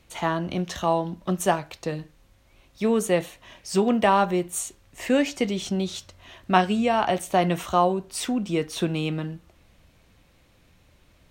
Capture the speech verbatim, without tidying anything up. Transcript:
Herrn im Traum und sagte: Josef, Sohn Davids, fürchte dich nicht, Maria als deine Frau zu dir zu nehmen.